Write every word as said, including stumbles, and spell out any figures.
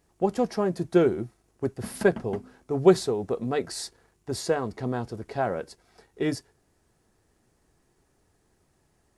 What you're trying to do with the fipple, the whistle that makes the sound come out of the carrot, is